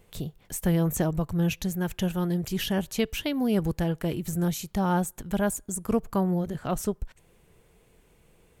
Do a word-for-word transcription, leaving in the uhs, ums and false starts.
Stojący obok mężczyzna w czerwonym t-shircie przejmuje butelkę i wznosi toast wraz z grupką młodych osób